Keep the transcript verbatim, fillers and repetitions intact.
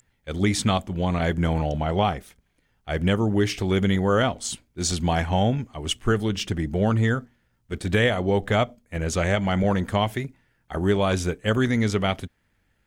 at least not the one I've known all my life. I've never wished to live anywhere else. This is my home. I was privileged to be born here, but today I woke up, and as I have my morning coffee, I realize that everything is about to